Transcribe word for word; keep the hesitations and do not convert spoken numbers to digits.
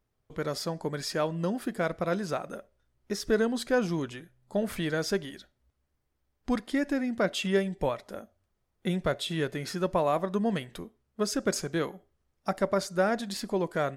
operação comercial não ficar paralisada. Esperamos que ajude. Confira a seguir. Por que ter empatia importa? Empatia tem sido a palavra do momento. Você percebeu? A capacidade de se colocar